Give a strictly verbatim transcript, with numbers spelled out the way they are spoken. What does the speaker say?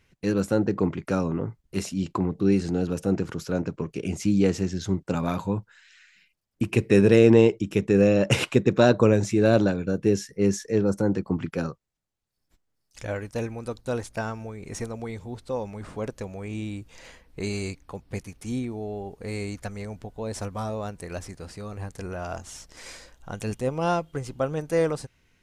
es bastante complicado, ¿no? Es, y como tú dices, ¿no? Es bastante frustrante porque en sí ya ese, ese es un trabajo y que te drene y que te da, que te paga con ansiedad, la verdad es, es, es bastante complicado. Claro, ahorita el mundo actual está muy, siendo muy injusto o muy fuerte o muy eh, competitivo eh, y también un poco desalmado ante las situaciones, ante las, ante el tema principalmente de los